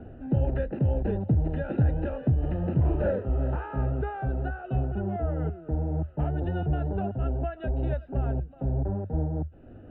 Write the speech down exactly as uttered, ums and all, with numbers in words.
Move it, move it, yeah, like just move it. All girls all over the world. Original man, stuff man, find your case, man.